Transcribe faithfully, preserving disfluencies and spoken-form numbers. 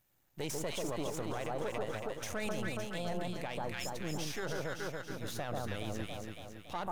They set you up with the right equipment, training, and guidance to ensure that you sound amazing.